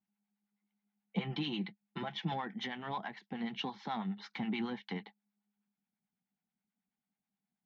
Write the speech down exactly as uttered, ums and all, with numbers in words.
Indeed, much more general exponential sums can be lifted.